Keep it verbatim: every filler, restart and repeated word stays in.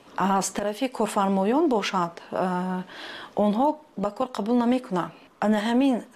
از طرفی کارفرمایان باشد، آنها به کار قبول نمیکنند. انا همین